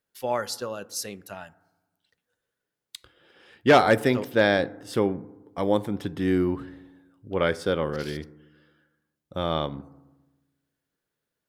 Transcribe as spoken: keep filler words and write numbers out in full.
far still at the same time. Yeah, I think so, that, so I want them to do what I said already. Um,